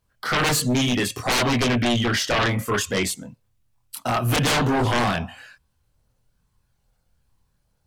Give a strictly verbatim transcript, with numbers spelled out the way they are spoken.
Curtis Mead is probably going to be your starting first baseman. Uh, Vidal Brujan.